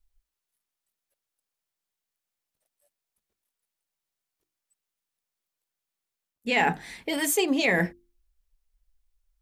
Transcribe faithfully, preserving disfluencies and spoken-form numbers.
Yeah, yeah, the same here.